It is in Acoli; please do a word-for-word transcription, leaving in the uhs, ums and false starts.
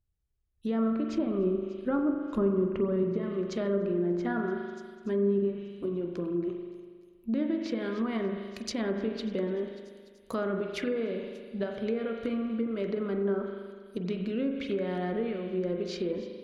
Yamo ki ceng-ngi romo konyo twoyo jami calo gin acama ma nyige onyo bongi. Diko ceng angwen ki ceng abic bene kono bene cwer dok lyero piny bimede manok i digri pyera aryo wiye abicel.